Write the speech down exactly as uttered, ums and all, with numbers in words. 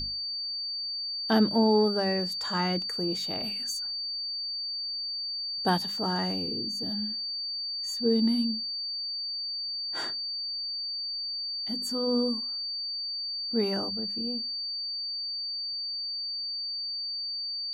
I'm all those tired cliches. Butterflies and swooning. It's all real with you.